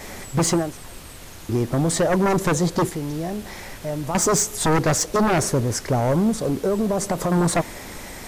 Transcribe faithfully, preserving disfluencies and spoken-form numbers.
ein bisschen ans geht. Man muss ja irgendwann für sich definieren, was ist so das Innerste des Glaubens und irgendwas davon muss auch